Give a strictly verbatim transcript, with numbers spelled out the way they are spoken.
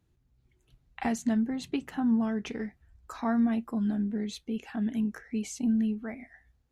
As numbers become larger, Carmichael numbers become increasingly rare.